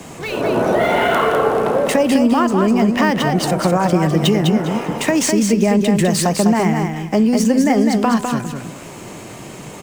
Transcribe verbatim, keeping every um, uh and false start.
Trading modeling and pageants for karate at the gym, Tracy began to dress like a man and use the men's bathroom.